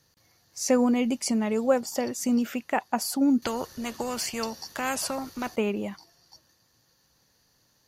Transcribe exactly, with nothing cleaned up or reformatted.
Según el diccionario Webster, significa asunto, negocio, caso, materia.